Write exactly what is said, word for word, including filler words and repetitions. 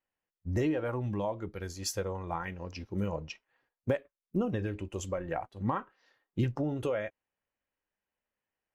Devi avere un blog per esistere online oggi come oggi? Beh, non è del tutto sbagliato, ma il punto è